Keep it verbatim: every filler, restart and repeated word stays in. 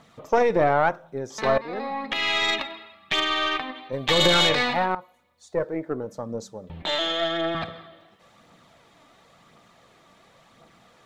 Play that is slide in and go down in half step increments on this one.